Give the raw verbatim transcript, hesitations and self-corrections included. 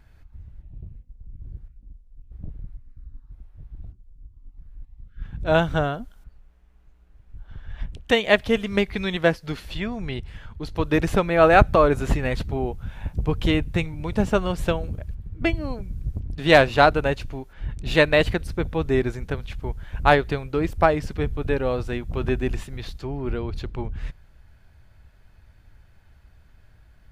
Aham. Tem, é porque ele meio que no universo do filme, os poderes são meio aleatórios, assim, né? Tipo, porque tem muito essa noção bem uh, viajada, né? Tipo, genética dos superpoderes. Então, tipo, ah, eu tenho dois pais superpoderosos, aí o poder deles se mistura, ou tipo,